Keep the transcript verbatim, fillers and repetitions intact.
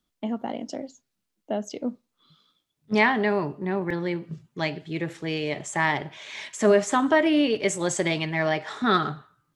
I hope that answers those two. Yeah, no, no, really like beautifully said. So if somebody is listening and they're like, huh,